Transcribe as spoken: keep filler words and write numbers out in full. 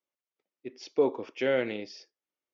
It spoke of journeys.